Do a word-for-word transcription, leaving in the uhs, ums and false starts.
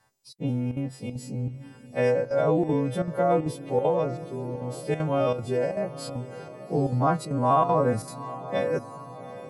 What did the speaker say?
Sim, sim, sim. É, é o Giancarlo Esposito, o Samuel Jackson, o Martin Lawrence. É,